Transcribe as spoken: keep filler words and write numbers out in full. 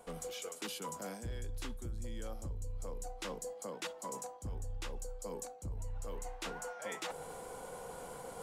Uh, for sure, for sure. I had to cause he a ho, ho, ho, ho, ho, ho, ho, ho, ho, ho, ho, ho. Hey.